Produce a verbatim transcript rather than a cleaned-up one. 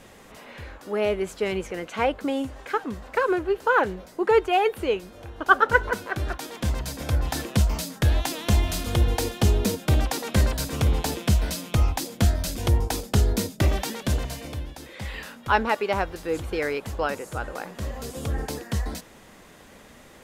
Where this journey's going to take me, come, come, it'll be fun. We'll go dancing. I'm happy to have the boob theory exploded, by the way.